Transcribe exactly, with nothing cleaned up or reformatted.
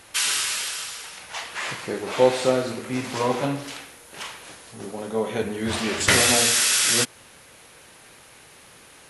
Okay, with both sides of the bead broken, we want to go ahead and use the external rim.